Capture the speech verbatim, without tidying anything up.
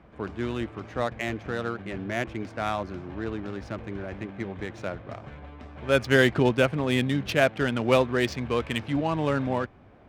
for dually, for truck and trailer in matching styles is really, really something that I think people will be excited about. Well, that's very cool. Definitely a new chapter in the Weld Racing book. And if you want to learn more,